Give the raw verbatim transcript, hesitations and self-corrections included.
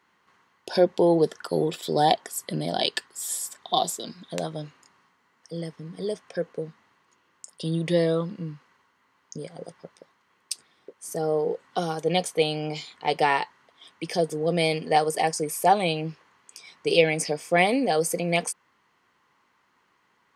purple with gold flecks, and they're like awesome. I love them. I love them. I love purple. Can you tell? Mm. Yeah, I love purple. So uh, the next thing I got, because the woman that was actually selling the earrings, her friend that was sitting next